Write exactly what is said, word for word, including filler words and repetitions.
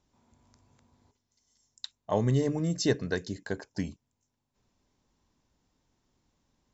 а у меня иммунитет на таких как ты